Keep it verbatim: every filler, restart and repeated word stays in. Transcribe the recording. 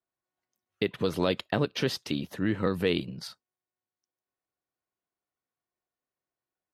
It was like electricity through her veins.